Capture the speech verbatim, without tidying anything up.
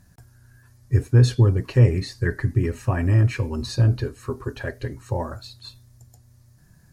If this were the case, there could be a financial incentive for protecting forests.